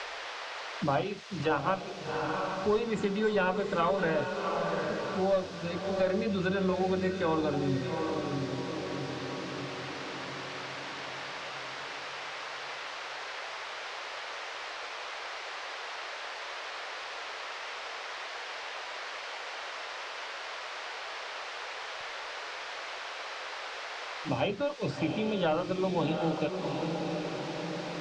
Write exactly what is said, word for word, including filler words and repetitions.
भाई जहाँ कोई भी सिटी हो यहाँ पे क्राउड है, वो देख गर्मी दूसरे लोगों को देख के और गर्मी है। भाई तो उस सिटी में ज़्यादातर लोग वहीं वो कर